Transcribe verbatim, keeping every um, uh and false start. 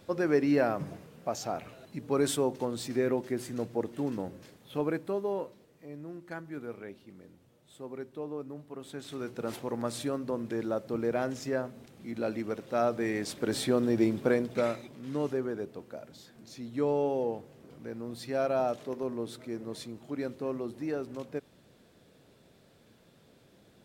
no debería pasar y por eso considero que es inoportuno, sobre todo en un cambio de régimen, sobre todo en un proceso de transformación donde la tolerancia y la libertad de expresión y de imprenta no debe de tocarse. Si yo denunciara a todos los que nos injurian todos los días, no te